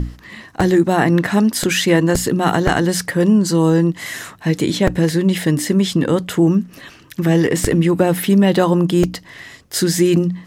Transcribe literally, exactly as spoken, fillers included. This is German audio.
alle über einen Kamm zu scheren, dass immer alle alles können sollen, halte ich ja persönlich für einen ziemlichen Irrtum, weil es im Yoga viel mehr darum geht, zu sehen,